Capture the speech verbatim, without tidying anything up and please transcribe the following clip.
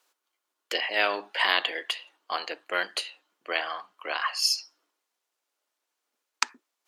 The hail pattered on the burnt brown grass.